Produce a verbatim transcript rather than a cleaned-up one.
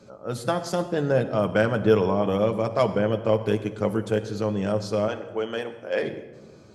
It's not something that uh, Bama did a lot of. I thought Bama thought they could cover Texas on the outside. We made them pay.